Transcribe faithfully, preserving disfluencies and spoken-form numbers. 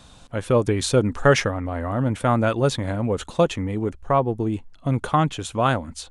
I felt a sudden pressure on my arm and found that Lessingham was clutching me with probably unconscious violence.